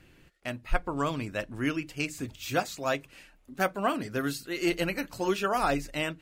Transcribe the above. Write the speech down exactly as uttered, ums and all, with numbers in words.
and pepperoni that really tasted just like pepperoni. There was, and it could close your eyes, and